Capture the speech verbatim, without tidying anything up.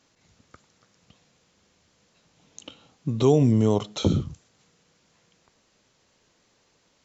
дом мертв